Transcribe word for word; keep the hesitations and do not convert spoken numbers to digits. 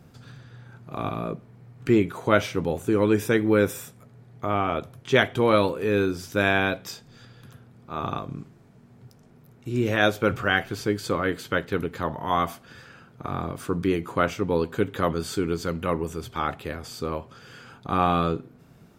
uh, being questionable. The only thing with uh, Jack Doyle is that um, he has been practicing, so I expect him to come off uh, from being questionable. It could come as soon as I'm done with this podcast. So uh,